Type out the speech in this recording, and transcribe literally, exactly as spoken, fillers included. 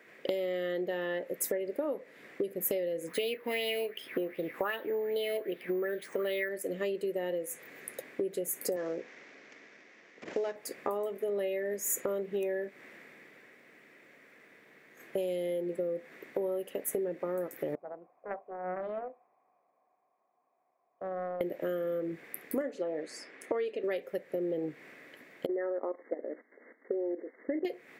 and uh, it's ready to go. You can save it as a JPEG, you can flatten it, you can merge the layers, and how you do that is we just uh, select all of the layers on here, and you go, well, I can't see my bar up there, but I'm and um, merge layers, or you can right click them and, and now they're all together. So you just print it,